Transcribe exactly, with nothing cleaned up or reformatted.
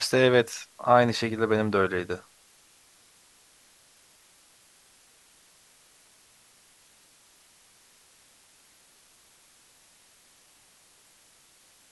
İşte evet, aynı şekilde benim de öyleydi.